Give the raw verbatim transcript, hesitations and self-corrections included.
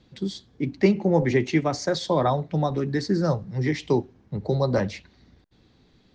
e tem como objetivo assessorar um tomador de decisão, um gestor, um comandante.